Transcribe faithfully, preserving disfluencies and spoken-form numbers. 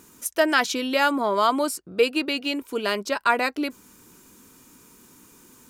स्त नाशिल्ल्या म्होंवामूस बेगीबेगीन फुलांच्या आड्याक लिप